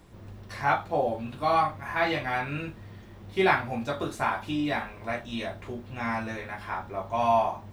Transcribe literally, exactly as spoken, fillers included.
ครับผมก็ถ้าอย่างนั้นที่หลังผมจะปรึกษาพี่อย่างละเอียดทุกงานเลยนะครับแล้วก็